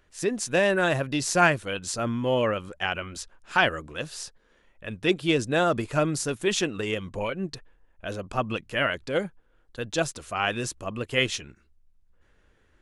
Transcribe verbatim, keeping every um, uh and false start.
Since then I have deciphered some more of Adam's hieroglyphs, and think he has now become sufficiently important as a public character to justify this publication.